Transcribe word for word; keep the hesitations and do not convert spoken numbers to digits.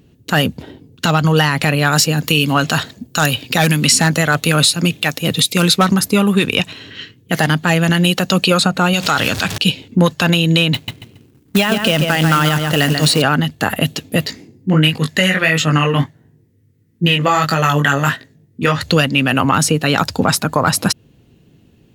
tai tavannut lääkäriä asian tiimoilta tai käynyt missään terapioissa, mitkä tietysti olisi varmasti ollut hyviä. Ja tänä päivänä niitä toki osataan jo tarjotakin, mutta niin, niin jälkeenpäin mä ajattelen tosiaan, että, että, että mun niin kuin terveys on ollut niin vaakalaudalla johtuen nimenomaan siitä jatkuvasta kovasta